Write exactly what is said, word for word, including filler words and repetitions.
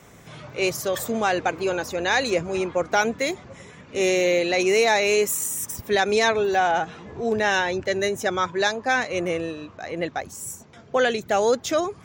Eso suma al Partido Nacional y es muy importante. Eh, la idea es flamear la, una intendencia más blanca en el, en el país. Por la lista ocho.